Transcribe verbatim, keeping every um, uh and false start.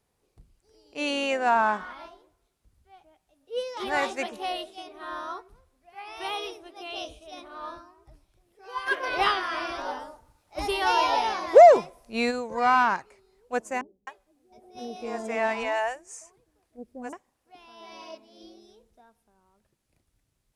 Either. Verification home. Verification home. Woo! You rock. What's that? Azaleas. What's that?